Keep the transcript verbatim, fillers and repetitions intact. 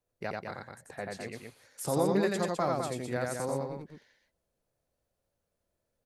yapmak tercihim. Salon bile çok pahalı çünkü ya salon